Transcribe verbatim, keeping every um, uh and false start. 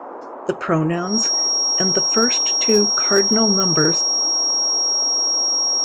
the pronouns, and the first two cardinal numbers